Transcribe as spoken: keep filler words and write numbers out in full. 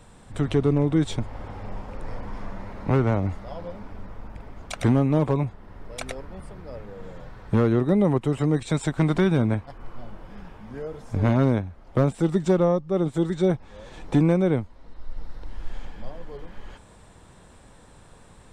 Türkiye'den olduğu için. Öyle yani. Ne yapalım? Bilmem ne yapalım. Ben yorgunsun galiba ya. Ya yorgun da motor sürmek için sıkıntı değil yani. Diyorsun. Yani ben sürdükçe rahatlarım, sürdükçe evet. dinlenirim.